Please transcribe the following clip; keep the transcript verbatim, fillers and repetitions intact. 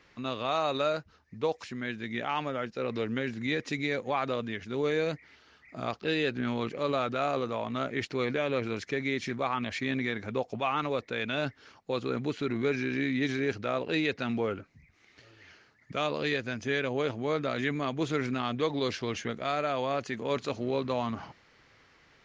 أنا غالة دوقش مجدقية أعمل عجترة دول مجدقية تيجي وعدة ديش دوية قيد من وجه الله دال دانا اشتوي لعلاش داش كيجي شي بحنا شين غير دوق بعنا وتينا وبصر بيجري يجري دال قية بول دال قية تير هو يخبول دا جما بصر جنا دوغلو شول شوك ارا واتيك اورتخ ول دانا